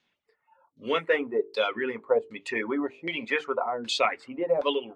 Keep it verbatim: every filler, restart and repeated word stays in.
One thing that uh, really impressed me too, we were shooting just with iron sights. He did have a little